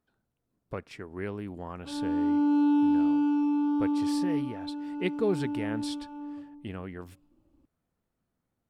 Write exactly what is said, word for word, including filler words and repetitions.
but you really want to say no. But you say yes. It goes against, you know, your